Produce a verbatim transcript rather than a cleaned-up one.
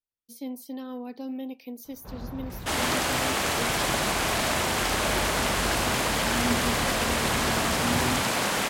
Since in our Dominican Sisters Ministry.